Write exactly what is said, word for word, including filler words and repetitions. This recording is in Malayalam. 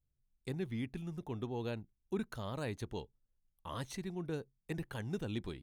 എന്നെ വീട്ടിൽ നിന്ന് കൊണ്ടുപോകാൻ ഒരു കാർ അയച്ചപ്പോ ആശ്ചര്യം കൊണ്ട് എന്റെ കണ്ണു തള്ളിപ്പോയി.